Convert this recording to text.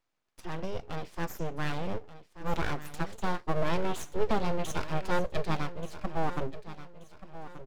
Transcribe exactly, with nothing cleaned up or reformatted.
Ali El-Fassi Wael wurde als Tochter romanisch-niederländischer Eltern in Tel Aviv geboren.